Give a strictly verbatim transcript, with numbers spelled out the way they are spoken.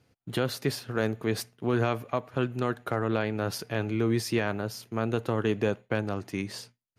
Justice Rehnquist would have upheld North Carolina's and Louisiana's mandatory death penalties.